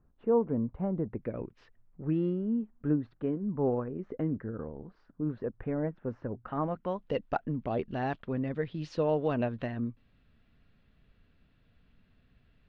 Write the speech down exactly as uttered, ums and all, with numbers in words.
Children tended the goats, wee blue-skinned boys and girls, whose appearance was so comical that Button-Bright laughed whenever he saw one of them.